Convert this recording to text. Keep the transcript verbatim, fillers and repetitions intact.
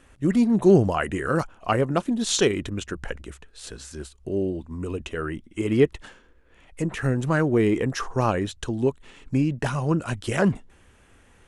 "You needn't go, my dear. I have nothing to say to Mister Pedgift," says this old military idiot, and turns my way and tries to look me down again.